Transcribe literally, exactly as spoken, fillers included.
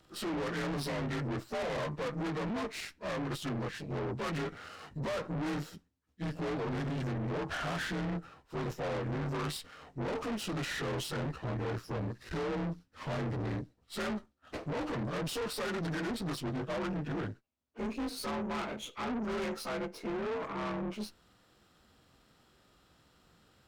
So what Amazon did with Fallout, but with a much, I would assume, much lower budget, but with equal or maybe even more passion for the Fallout universe. Welcome to the show, Sam Conway from Kill Kindly. Sam, welcome. I'm so excited to get into this with you. How are you doing? Thank you so much. I'm really excited too. Um, just